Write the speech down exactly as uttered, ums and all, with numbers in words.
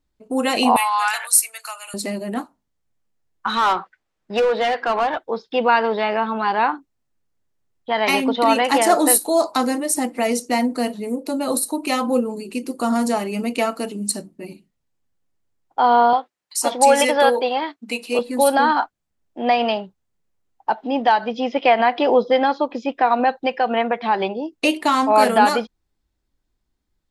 पूरा इवेंट और मतलब उसी में कवर हो जाएगा ना? हाँ, ये हो जाएगा कवर। उसके बाद हो जाएगा हमारा, क्या रह गया, कुछ एंट्री, और है क्या अच्छा अब तक? उसको अगर मैं सरप्राइज प्लान कर रही हूँ तो मैं उसको क्या बोलूंगी कि तू कहाँ जा रही है, मैं क्या कर रही हूँ छत पे? आ, कुछ सब बोलने की चीजें तो जरूरत नहीं है दिखेगी उसको ना। उसको? नहीं नहीं, अपनी दादी जी से कहना कि उस दिन ना उसको किसी काम में अपने कमरे में बैठा लेंगी। एक काम और करो ना, दादी जी,